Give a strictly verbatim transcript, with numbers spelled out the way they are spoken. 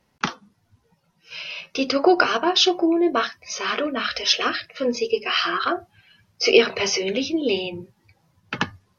Die Tokugawa-Shogune machten Sado nach der Schlacht von Sekigahara zu ihrem persönlichen Lehen.